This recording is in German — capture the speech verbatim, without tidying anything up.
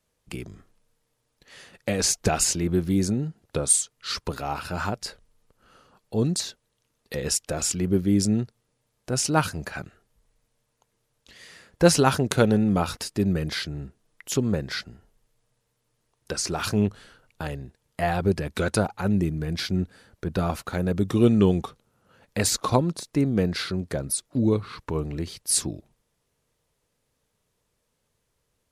geben. Er ist das Lebewesen, das Sprache hat, und er ist das Lebewesen, das lachen kann. Das Lachen können macht den Menschen zum Menschen. Das Lachen, ein Erbe der Götter an den Menschen, bedarf keiner Begründung. Es kommt dem Menschen ganz ursprünglich zu.